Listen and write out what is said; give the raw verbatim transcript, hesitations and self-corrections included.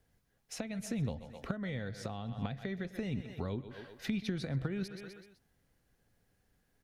Second single, Premiere song My Favorite Thing, wrote, features and produced